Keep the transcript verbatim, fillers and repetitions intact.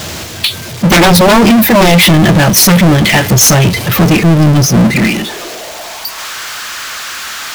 There is no information about settlement at the site for the early Muslim period.